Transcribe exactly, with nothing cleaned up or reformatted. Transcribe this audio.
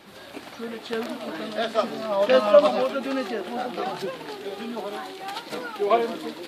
Şöyle çevirdik bakalım. Ses tamam, orada döneceğiz. Yukarı.